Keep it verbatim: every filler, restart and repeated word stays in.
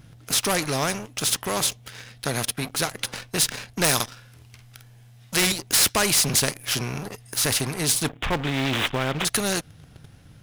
a straight line just across. Don't have to be exact. This now the spacing section setting is the probably easiest way. I'm just going to